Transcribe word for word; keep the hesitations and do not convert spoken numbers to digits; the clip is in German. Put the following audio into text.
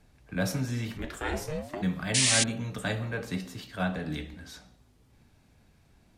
Lassen Sie sich mitreißen von dem einmaligen dreihundertsechzig Grad Erlebnis.